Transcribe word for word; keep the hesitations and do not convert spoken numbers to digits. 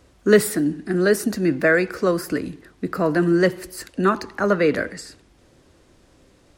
Listen, and listen to me very closely. We call them lifts, not elevators.